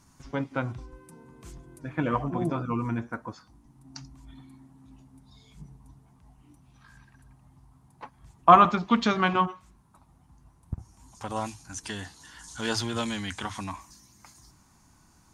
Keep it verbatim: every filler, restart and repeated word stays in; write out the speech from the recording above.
cuentan? Déjenle bajo un poquito uh. de volumen a esta cosa. Ah, no te escuchas, Meno. Perdón, es que había subido a mi micrófono.